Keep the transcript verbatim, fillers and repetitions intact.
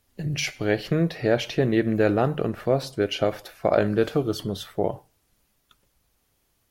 Entsprechend herrscht hier neben der Land- und Forstwirtschaft vor allem der Tourismus vor.